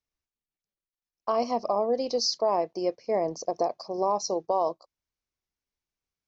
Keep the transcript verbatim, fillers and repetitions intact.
I have already described the appearance of that colossal bulk.